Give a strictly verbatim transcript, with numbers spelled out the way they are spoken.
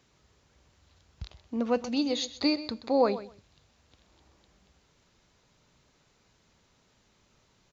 ну вот видишь ты тупой